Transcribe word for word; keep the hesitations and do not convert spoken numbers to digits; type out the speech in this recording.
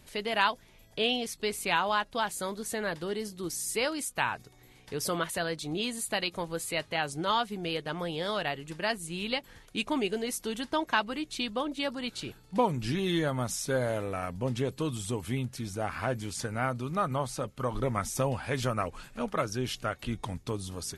federal, em especial a atuação dos senadores do seu estado. Eu sou Marcela Diniz, estarei com você até às nove e meia da manhã, horário de Brasília, e comigo no estúdio Tonká Buriti. Bom dia, Buriti. Bom dia, Marcela. Bom dia a todos os ouvintes da Rádio Senado na nossa programação regional. É um prazer estar aqui com todos vocês.